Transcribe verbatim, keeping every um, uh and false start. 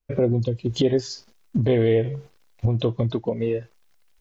Te pregunta qué quieres beber junto con tu comida.